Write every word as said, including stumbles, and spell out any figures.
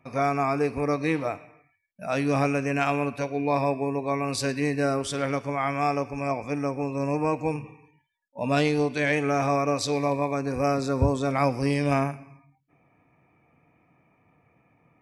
كان عليكم رقيبا. يا أيها الذين آمنوا اتقوا الله وقولوا قولا سديدا يصلح لكم أعمالكم ويغفر لكم ذنوبكم ومن يطع الله ورسوله فقد فاز فوزا عظيما.